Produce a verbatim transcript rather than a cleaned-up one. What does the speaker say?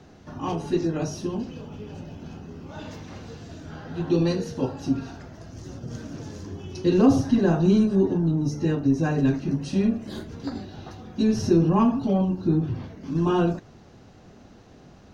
en fédération du domaine sportif. Et lorsqu'il arrive au ministère des Arts et de la Culture, il se rend compte que malgré